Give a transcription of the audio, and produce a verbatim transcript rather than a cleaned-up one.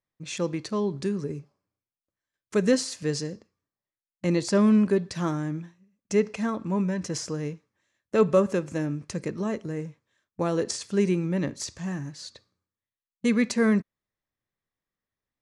shall be told duly. For this visit, in its own good time, did count momentously, though both of them took it lightly, while its fleeting minutes passed. He returned